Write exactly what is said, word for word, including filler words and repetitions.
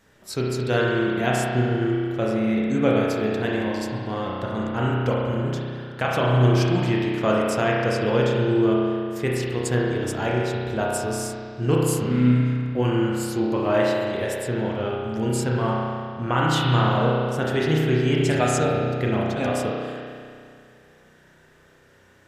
Zu, zu deinem ersten quasi Übergang zu den Tiny Houses nochmal daran andockend, gab es auch nochmal eine Studie, die quasi zeigt, dass Leute nur vierzig Prozent ihres eigentlichen Platzes nutzen mhm. und so Bereiche wie Esszimmer oder Wohnzimmer manchmal, das ist natürlich nicht für jeden... Terrasse. Genau, Terrasse. Ja.